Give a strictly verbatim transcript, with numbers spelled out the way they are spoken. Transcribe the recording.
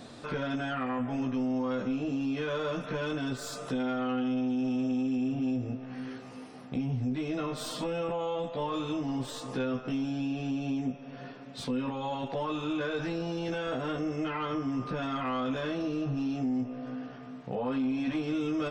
نعبد وإياك نستعين اهدنا الصراط المستقيم صراط الذين أنعمت عليهم غير المغضوب